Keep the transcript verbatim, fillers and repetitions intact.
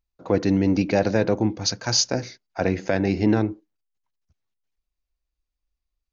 ac wedyn mynd i gerdded o gwmpas y castell ar ei phen ei hunan.